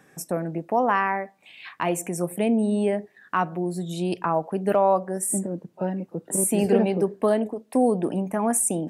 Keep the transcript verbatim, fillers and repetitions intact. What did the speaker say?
transtorno bipolar, a esquizofrenia, abuso de álcool e drogas, síndrome do pânico, tudo, síndrome do pânico, tudo. Então, assim,